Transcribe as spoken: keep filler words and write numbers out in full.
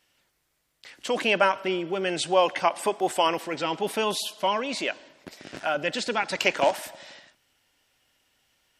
Talking about the Women's World Cup football final, for example, feels far easier. Uh, they're just about to kick off.